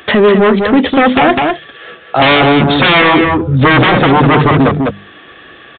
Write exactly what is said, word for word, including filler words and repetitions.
Have you worked with so far? Um, so the